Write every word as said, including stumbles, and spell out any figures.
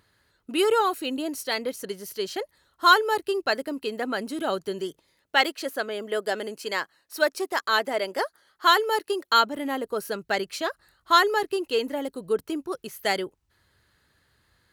Bureau of Indian standards registration, hallmarking పథకం కింద మంజూరు అవుతుంది. పరీక్ష సమయంలో గమనించిన స్వచ్ఛత ఆధారంగా హాల్మార్కింగ్ ఆభరణాల కోసం పరీక్ష, హాల్మార్కింగ్ కేంద్రాలకు గుర్తింపు ఇస్తారు.